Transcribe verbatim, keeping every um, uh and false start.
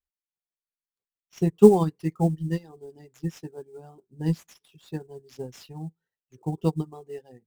Ces taux ont été combinés en un indice évaluant l'institutionnalisation du contournement des règles.